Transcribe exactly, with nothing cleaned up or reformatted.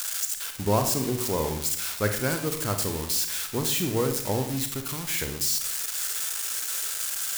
blossom enclosed, like that of Catullus, once she wears all these precautions.